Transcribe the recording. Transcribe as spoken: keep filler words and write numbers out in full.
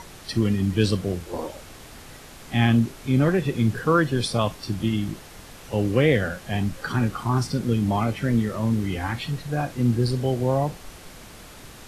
to an invisible world. And in order to encourage yourself to be aware and kind of constantly monitoring your own reaction to that invisible world,